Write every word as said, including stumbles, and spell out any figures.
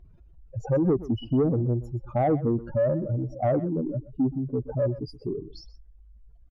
Es handelt sich hier um den Zentralvulkan eines eigenen aktiven Vulkansystems.